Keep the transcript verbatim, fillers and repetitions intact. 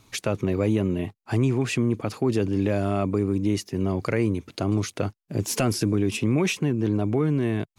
штатные военные, они, в общем, не подходят для боевых действий на Украине, потому что станции были очень мощные, дальнобойные,